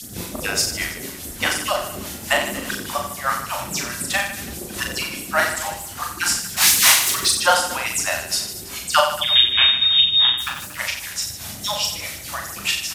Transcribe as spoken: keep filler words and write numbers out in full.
Just you. Guess what? Then plug your account to reject the T V price point for this, which just the way it says.